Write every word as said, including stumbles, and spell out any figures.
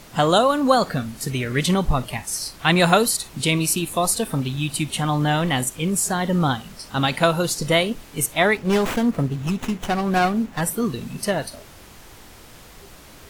Hello and welcome to the Original Podcast. I'm your host, Jamie C. Foster from the YouTube channel known as Inside a Mind. And my co-host today is Eric Nielsen from the YouTube channel known as The Looney Turtle.